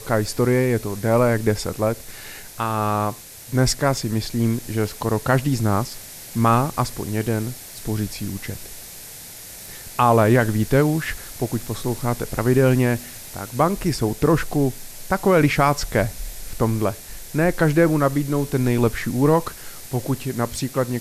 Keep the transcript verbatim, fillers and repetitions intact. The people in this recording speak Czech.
historie, je to déle jak deset let a dneska si myslím, že skoro každý z nás má aspoň jeden spořící účet. Ale jak víte už, pokud posloucháte pravidelně, tak banky jsou trošku takové lišácké v tomhle. Ne každému nabídnou ten nejlepší úrok, pokud například